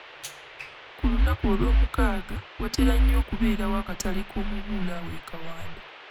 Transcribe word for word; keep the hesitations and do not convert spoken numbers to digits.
Ku lunaku olw'omukaaga watera nnyo okubeerawo akatale k'omubuula w'e Kawanda.